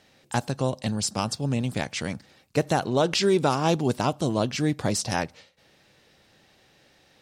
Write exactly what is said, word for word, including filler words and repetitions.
ethical, and responsible manufacturing. Get that luxury vibe without the luxury price tag.